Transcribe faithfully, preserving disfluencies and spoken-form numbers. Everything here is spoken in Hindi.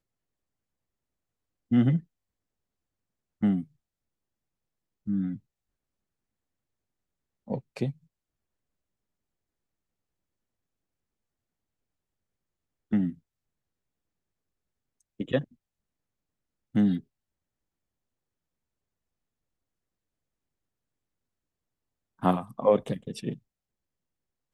हम्म हम्म हम्म। ओके। हम्म। ठीक है। हम्म। हाँ, और क्या क्या चाहिए?